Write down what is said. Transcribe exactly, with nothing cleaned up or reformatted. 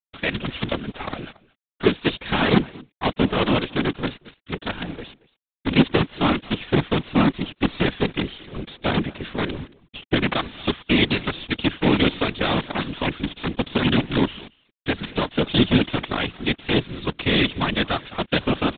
trennlich fundamental an. Christlichkeit, auch die Dauer Stelle Christus, Peter Heinrich. Liste zwanzig fünfundzwanzig bisher für dich und dein Wikifolio. Ich bin ganz zufrieden, das Wikifolio ist seit Jahresanfang fünfzehn Prozent im Plus. Das ist dort wirklich im Vergleich zu den Thesen ist okay. Ich meine, das hat der Versatz